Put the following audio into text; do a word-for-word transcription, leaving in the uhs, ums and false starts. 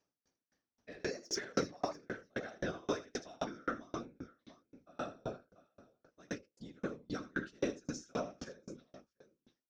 It's fairly popular. Like I know, like it's popular among, among uh, uh, like you know younger kids and stuff. And,